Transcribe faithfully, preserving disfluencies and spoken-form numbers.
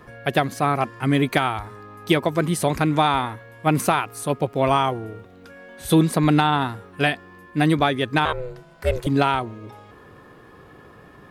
ประจำสหรัฐอเมริกาเกี่ยวกับวันที่สองธันวาคมวันศาสตร์สปป.ลาวศูนย์สัมมนาและนโยบายเวียดนามแผ่นดินลาว